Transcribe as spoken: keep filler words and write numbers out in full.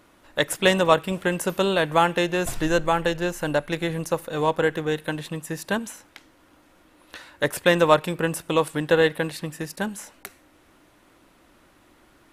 Explain the working principle, advantages, disadvantages and applications of evaporative air conditioning systems. Explain the working principle of winter air conditioning systems.